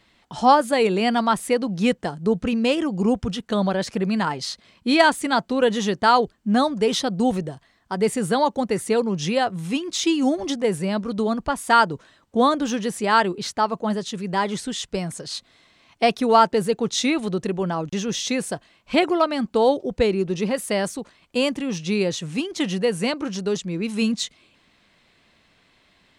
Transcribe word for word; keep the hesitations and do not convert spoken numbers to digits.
Rosa Helena Macedo Guita, do primeiro grupo de câmaras criminais. E a assinatura digital não deixa dúvida. A decisão aconteceu no dia vinte e um de dezembro do ano passado, quando o judiciário estava com as atividades suspensas. É que o ato executivo do Tribunal de Justiça regulamentou o período de recesso entre os dias vinte de dezembro de dois mil e vinte